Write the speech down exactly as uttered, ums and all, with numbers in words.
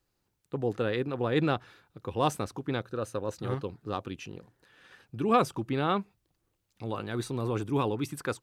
To bol teda jedna, bola jedna ako hlasná skupina, ktorá sa vlastne Aha. o tom zápričinila. Druhá skupina, ja by som nazval, že druhá lobistická